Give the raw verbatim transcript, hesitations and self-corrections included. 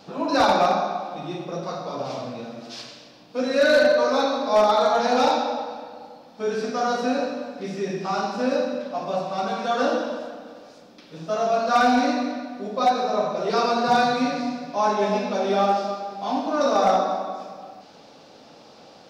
टूट जाएगा तो ये पृथक पौधा बन गया। फिर ये टोलक और आगे बढ़ेगा, फिर इसी तरह से किसी स्थान से अपस्थानिक जड़ इस तरह बन जाएंगी, ऊपर की तरफ कलियां बन जाएंगी और यही कलियां अंकुरण द्वारा